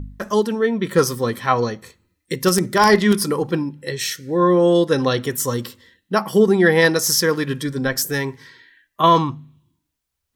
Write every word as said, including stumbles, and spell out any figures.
Elden Ring because of like how like it doesn't guide you. It's an open-ish world, and like it's like not holding your hand necessarily to do the next thing. Um,